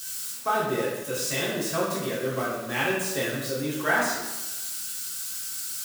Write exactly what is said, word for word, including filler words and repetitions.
By bit, the sand is held together by the matted stems of these grasses.